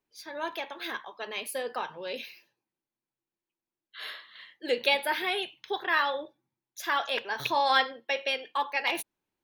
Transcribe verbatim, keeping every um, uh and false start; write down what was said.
ฉันว่าแกต้องหา organizer ก่อนเว้ยหรือแกจะให้พวกเราชาวเอกละครไปเป็น organizer